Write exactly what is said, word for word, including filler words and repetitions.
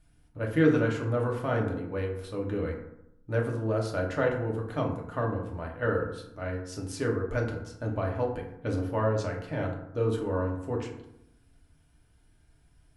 but I fear that I shall never find any way of so doing. Nevertheless, I try to overcome the karma of my errors by sincere repentance and by helping, as far as I can, those who are unfortunate.